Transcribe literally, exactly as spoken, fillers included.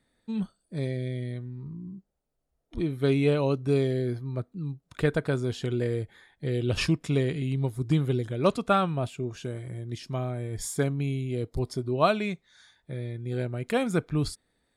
ויהיה עוד קטע כזה של לשוט לאיים אבודים ולגלות אותם, משהו שנשמע סמי פרוצדורלי, נראה מה יקרה עם זה, פלוס